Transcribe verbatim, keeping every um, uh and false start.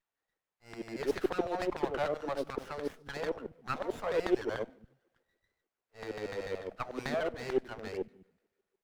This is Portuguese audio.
E esse foi um homem colocado numa situação extrema, mas não só ele, né? É, a mulher dele também.